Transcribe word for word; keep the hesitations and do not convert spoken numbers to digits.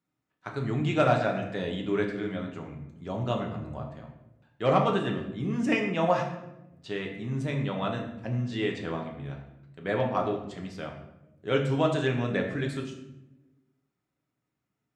가끔 용기가 나지 않을 때 이 노래 들으면 좀 영감을 받는 것 같아요. 열한 번째 질문. 인생 영화. 제 인생 영화는 반지의 제왕입니다. 매번 봐도 재밌어요. 열두 번째 질문. 넷플릭스 주...